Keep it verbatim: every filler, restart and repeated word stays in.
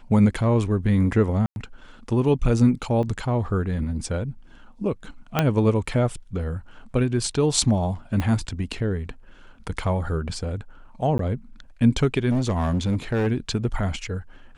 When the cows were being driven out, the little peasant called the cowherd in and said, "Look, I have a little calf there, but it is still small and has to be carried." The cowherd said, "All right," and took it in his arms and carried it to the pasture,